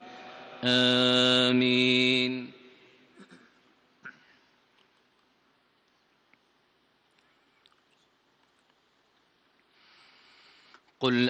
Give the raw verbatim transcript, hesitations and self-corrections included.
آمين. قل